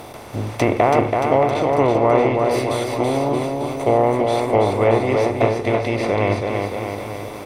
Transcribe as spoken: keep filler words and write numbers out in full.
The app also provides school forms for various activities and